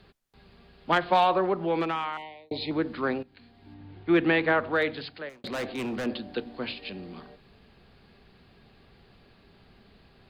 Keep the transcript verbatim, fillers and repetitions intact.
My father would womanize, he would drink, he would make outrageous claims like he invented the question mark.